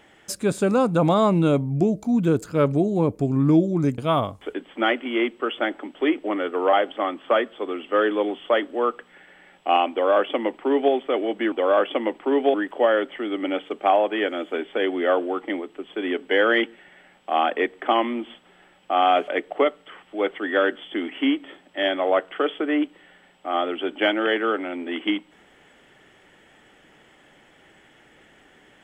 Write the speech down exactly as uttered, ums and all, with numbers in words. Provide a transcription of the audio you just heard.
Est-ce que cela demande beaucoup de travaux pour l'eau, les gras? It's ninety-eight percent complete when it arrives on site, so there's very little site work. Um, there are some approvals that will be, there are some approvals required through the municipality, and as I say, we are working with the City of Barrie. Uh, it comes uh, equipped with regards to heat and electricity. Uh, there's a generator and then the heat